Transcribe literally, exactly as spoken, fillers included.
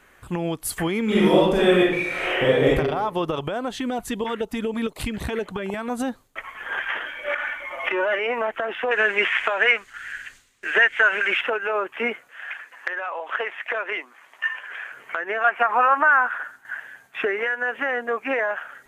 אנחנו צפויים לראות את הרב ועוד הרבה אנשים מהציבור הדתי-לאומי לוקחים חלק בעניין הזה? תראה, אם אתה שואל על מספרים, זה צריך לשאול לא אותי, אלא עורכי סקרים. אני רק יכול לומר שהעניין הזה נוגע